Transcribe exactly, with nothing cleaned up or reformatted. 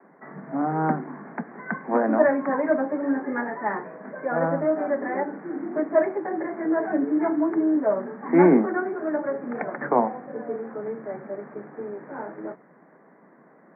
Ah, bueno. Pero mi saber, lo pasé como una semana acá. Y ahora ah. te tengo que ir a traer. Pues sabes que están trayendo argentinos muy lindos. Sí. Más económico que los brasileños. ¿Cómo?